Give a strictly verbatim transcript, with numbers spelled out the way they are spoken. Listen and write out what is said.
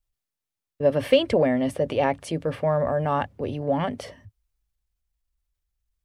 You have a faint awareness that the acts you perform are not what you want.